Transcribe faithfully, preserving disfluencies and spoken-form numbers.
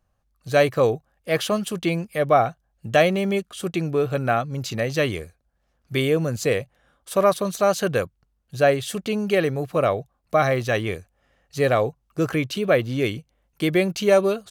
जायखौ action shooting एबा dynamic शूटिंबो होनना मिन्थिनाय जायो, बेयो मोनसे सरासनस्रा सोदोब जाय शूटिं गेलेमुफोराव बाहाय जायो जेराव गोख्रैथि बायदियै गेबेंथियाबो